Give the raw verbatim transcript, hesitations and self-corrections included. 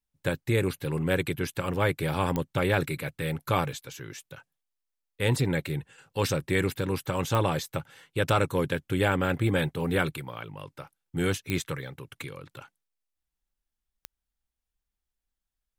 että tiedustelun merkitystä on vaikea hahmottaa jälkikäteen kahdesta syystä. Ensinnäkin osa tiedustelusta on salaista ja tarkoitettu jäämään pimentoon jälkimaailmalta, myös historiantutkijoilta.